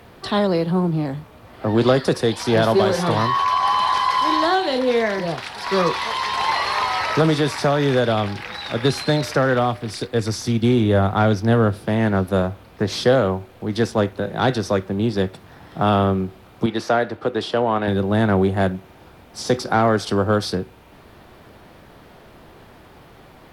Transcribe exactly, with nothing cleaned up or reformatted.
entirely at home here. Or we'd like to take Seattle by storm. We love it here. Yeah, it's great. Let me just tell you that um, this thing started off as, as a C D. Uh, I was never a fan of the, the show. We just liked the, I just liked the music. Um, we decided to put the show on in Atlanta. We had six hours to rehearse it.